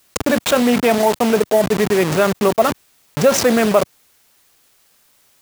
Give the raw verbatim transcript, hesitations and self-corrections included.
Subscription మీకు ఏం అవసరం లేదు కాంపిటేటివ్ ఎగ్జామ్స్ లోపల. Just remember